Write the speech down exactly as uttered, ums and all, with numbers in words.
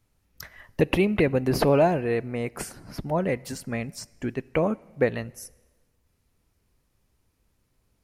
The trim-tab on the solar array makes small adjustments to the torque balance.